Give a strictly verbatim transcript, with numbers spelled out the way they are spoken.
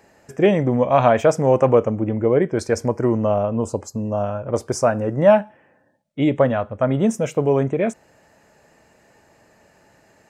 Тренинг, думаю, ага, сейчас мы вот об этом будем говорить. То есть я смотрю на, ну, собственно, на расписание дня, и понятно. Там единственное, что было интересно,